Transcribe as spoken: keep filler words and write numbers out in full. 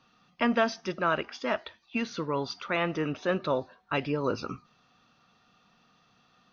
and thus did not accept Husserl's transcendental idealism.